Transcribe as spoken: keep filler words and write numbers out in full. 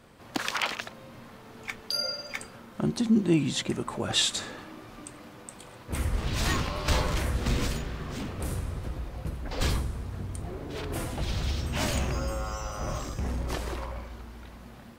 And didn't these give a quest?